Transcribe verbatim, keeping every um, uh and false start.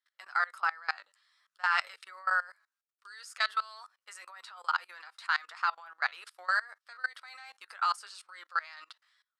in the article I read that if your brew schedule isn't going to allow you enough time to have one ready for February twenty-ninth, you could also just rebrand